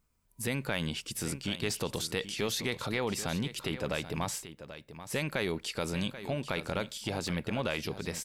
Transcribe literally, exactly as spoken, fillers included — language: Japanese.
前回に引き続きゲストとして清重影織さんに来ていただいてます。前回を聞かずに今回から聞き始めても大丈夫です。